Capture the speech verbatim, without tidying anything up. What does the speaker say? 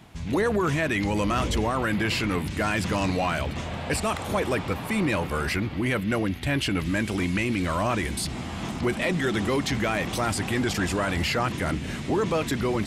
Where we're heading will amount to our rendition of Guys Gone Wild. It's not quite like the female version. We have no intention of mentally maiming our audience. With Edgar, the go-to guy at Classic Industries, riding shotgun, we're about to go into